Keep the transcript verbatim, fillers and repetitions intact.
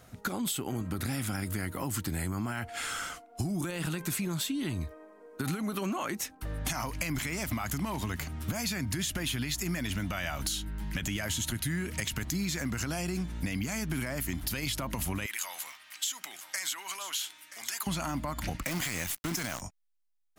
kansen om het bedrijf waar ik werk over te nemen. Maar hoe regel ik de financiering? Dat lukt me toch nooit? Nou, M G F maakt het mogelijk. Wij zijn de specialist in management buyouts. Met de juiste structuur, expertise en begeleiding neem jij het bedrijf in twee stappen volledig over. Soepel en zorgeloos. Ontdek onze aanpak op m g f punt n l.